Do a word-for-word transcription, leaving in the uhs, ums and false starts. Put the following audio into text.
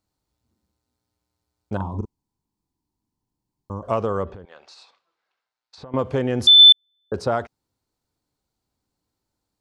Now, there are other opinions. Some opinions it's actually